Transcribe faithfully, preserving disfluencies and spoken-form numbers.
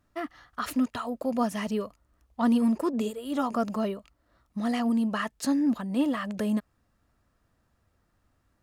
आफ्नो टाउको बजारियो अनि उनको धेरै रगत गयो। मलाई उनी बाँच्छन् भन्ने लाग्दैन।